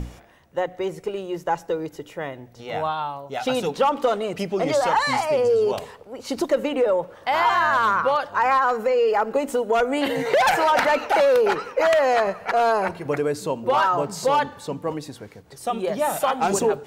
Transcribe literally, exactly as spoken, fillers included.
that basically used that story to trend. Yeah. Wow. Yeah. She so jumped on it. People usurp like, hey, these things as well. She took a video. Uh, ah, but I have a, I'm going to worry two hundred K. Yeah. Uh, okay, but there were some, but, wow. but some, but, some promises were kept. Some, yes, yeah. Some and would so have